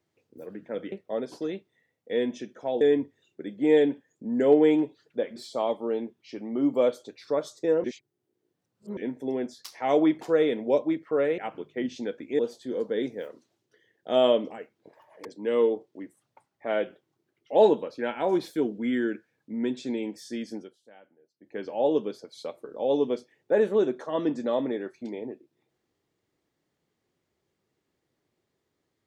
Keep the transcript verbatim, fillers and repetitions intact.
That'll be kind of the honestly, and should call in. But again, knowing that sovereign should move us to trust him, to influence how we pray and what we pray. Application at the end is to obey him. Um, I, I just know we've had all of us. You know, I always feel weird mentioning seasons of sadness because all of us have suffered. All of us. That is really the common denominator of humanity.